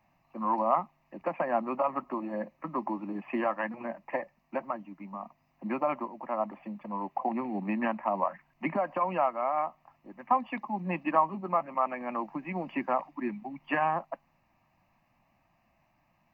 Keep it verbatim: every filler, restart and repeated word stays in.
ကျွန်တော်တို့ကသက်ဆိုင်ရာမျိုးသားလွှတ်တော်ရဲ့လွှတ်တော်ကိုယ်စားလှယ်ဆရာကိုင်းတို့နဲ့အထက်လက်မှတ်ယူပြီးမှမျိုးသားလွှတ်တော်ဥက္ကဋ္ဌကတဆင့်ကျွန်တော်တို့ခုံရုံးကိုမေးမြန်းထားပါတယ်အဓိကအကြောင်းအရာက၂၀၀၈ခုနှစ်ပြည်ထောင်စုသမ္မတမြန်မာနိုင်ငံတော်ဖွဲ့စည်းပုံအခြေခံဥပဒေမူကြမ်း